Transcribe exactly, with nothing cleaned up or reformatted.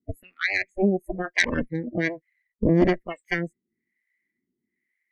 So I actually used to work out with him on water questions.